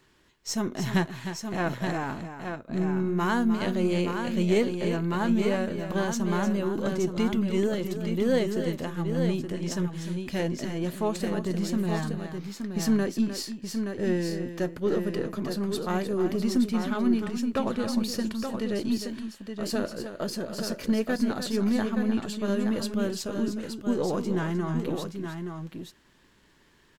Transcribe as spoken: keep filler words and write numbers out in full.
som er, som er, er, er meget mere real, real eller meget mere breder sig meget mere ud, og det er det, du leder efter. Du leder efter den der harmoni, der ligesom kan, jeg forestiller mig, at det ligesom er, ligesom når is, øh, der bryder på det, og kommer sådan nogle sprækker ud. Det er ligesom din harmoni, du ligesom står der som centrum for det der is, og så, og så, og så knækker den, og så jo mere harmoni du spreder, jo mere spreder det sig ud, ud over dine egne omgivelser.